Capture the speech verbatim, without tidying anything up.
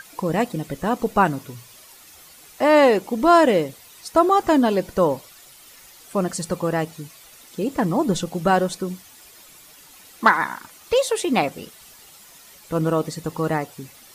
κοράκι να πετά από πάνω του. «Ε, κουμπάρε, σταμάτα ένα λεπτό», φώναξε στο κοράκι και ήταν όντως ο κουμπάρος του. «Μα τι σου συνέβη?» τον ρώτησε το κοράκι